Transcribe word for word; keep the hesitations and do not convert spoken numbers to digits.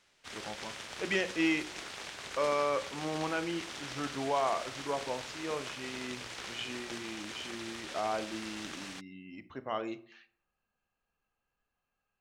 Je comprends. Eh bien, et euh, mon, mon ami, je dois, je dois partir. J'ai, j'ai, j'ai à aller préparer